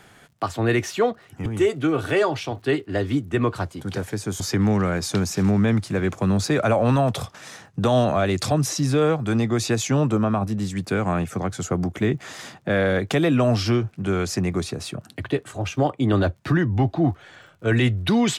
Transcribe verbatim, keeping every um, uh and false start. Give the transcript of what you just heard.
par son élection, oui. était de réenchanter la vie démocratique. Tout à fait, ce sont ces mots, là, ces mots même qu'il avait prononcés. Alors on entre dans allez, trente-six heures de négociations, demain mardi dix-huit heures, hein, il faudra que ce soit bouclé. Euh, quel est l'enjeu de ces négociations ? Écoutez, franchement, il n'y en a plus beaucoup. Les douze